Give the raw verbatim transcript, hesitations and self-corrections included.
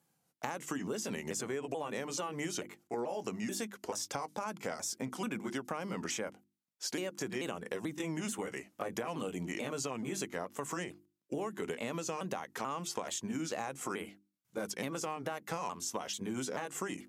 Ad-free listening is available on Amazon Music for all the music plus top podcasts included with your Prime membership. Stay up to date on everything newsworthy by downloading the Amazon Music app for free or go to amazon.com slash news ad free. That's amazon.com slash news ad free